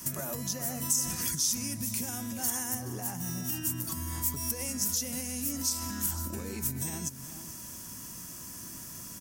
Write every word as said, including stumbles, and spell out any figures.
projects. She'd become my life, but things have changed. Waving hands.